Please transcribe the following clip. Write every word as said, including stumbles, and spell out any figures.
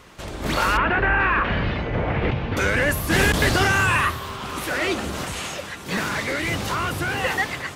まだだ。ブルース・ビトラー。殴り倒せ。